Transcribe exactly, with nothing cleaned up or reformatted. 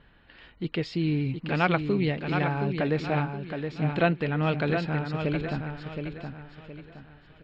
y que si y que ganar si la Zubia ganar y la, la alcaldesa, la alcaldesa entrante, la nueva alcaldesa socialista, socialista, socialista, socialista